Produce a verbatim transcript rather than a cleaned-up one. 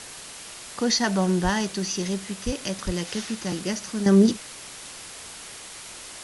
Cochabamba est aussi réputée être la capitale gastronomique.